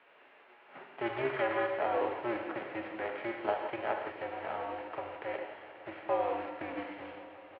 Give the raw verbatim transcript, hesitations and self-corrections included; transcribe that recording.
The new cameras are also equipped with battery blasting artificial sound compared with four hours previously.